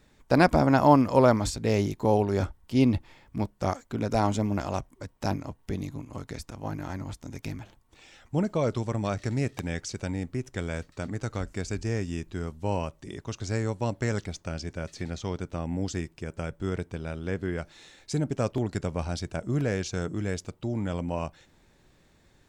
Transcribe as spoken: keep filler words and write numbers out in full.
Tänä päivänä on olemassa D J-koulujakin, mutta kyllä tämä on semmoinen ala, että tämän oppii niin kuin oikeastaan vain ja ainoastaan tekemällä. Monikaan ei tule varmaan ehkä miettineeksi sitä niin pitkälle, että mitä kaikkea se D J-työ vaatii, koska se ei ole vaan pelkästään sitä, että siinä soitetaan musiikkia tai pyöritellään levyjä. Siinä pitää tulkita vähän sitä yleisöä, yleistä tunnelmaa.